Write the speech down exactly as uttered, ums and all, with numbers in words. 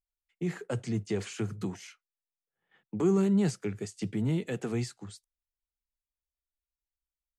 их отлетевших душ. Было несколько степеней этого искусства.